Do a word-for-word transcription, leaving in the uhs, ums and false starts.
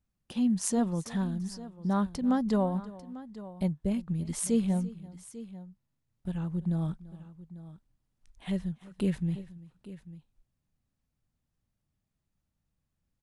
came several times, knocked at my door, and begged me to see him, but I would not. Heaven forgive me.